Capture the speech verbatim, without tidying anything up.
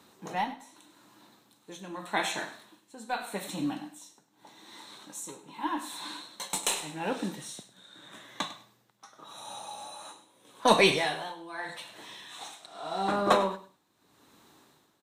vent, there's no more pressure. So it's about fifteen minutes. Let's see what we have. I've not opened this. Oh, oh yeah, that'll work. Oh.